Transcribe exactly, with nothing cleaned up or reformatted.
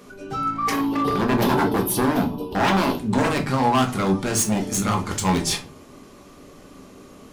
Ono gore kao vatra u pesmi Zdravka Čolića.